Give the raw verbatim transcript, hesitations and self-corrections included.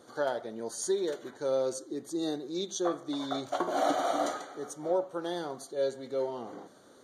crack, and you'll see it because it's in each of the, it's more pronounced as we go on.